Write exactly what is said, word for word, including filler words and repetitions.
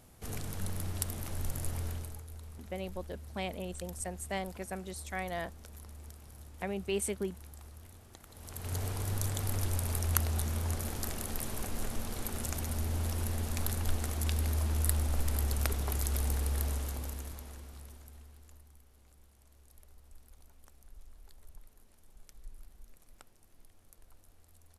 been able to plant anything since then because I'm just trying to, I mean, basically